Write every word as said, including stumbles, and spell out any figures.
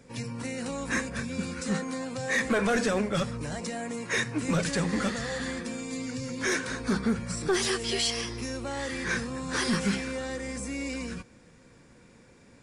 मैं मर जाऊंगा, मर जाऊंगा। I love you, Shane. I love you.